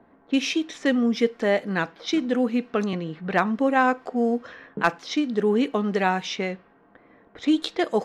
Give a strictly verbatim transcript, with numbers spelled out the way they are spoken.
Těšit se můžete na tři druhy plněných bramboráků a tři druhy ondráše. Přijďte